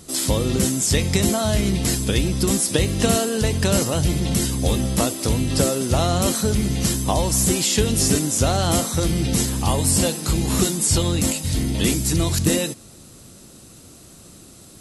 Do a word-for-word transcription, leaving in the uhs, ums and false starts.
Vollen Säcken ein, bringt uns Bäcker Leckereien und packt unter Lachen aus die schönsten Sachen. Außer Kuchenzeug bringt noch der